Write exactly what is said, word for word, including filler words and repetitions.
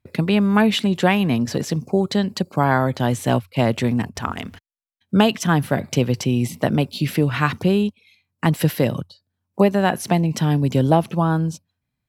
can be emotionally draining, so it's important to prioritize self-care during that time. Make time for activities that make you feel happy and fulfilled, whether that's spending time with your loved ones,